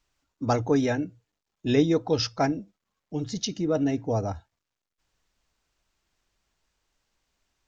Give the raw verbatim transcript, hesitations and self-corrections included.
Balkoian, leiho-koskan, ontzi txiki bat nahikoa da.